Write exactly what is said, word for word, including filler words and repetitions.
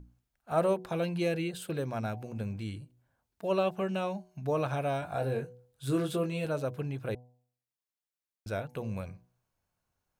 आरब फालांगियारि सुलेमानआ बुंदों दि पलाफोरनाव बलहारा आरो जुर्ज़नि राजाफोरनिफ्राय हानजा दंमोन।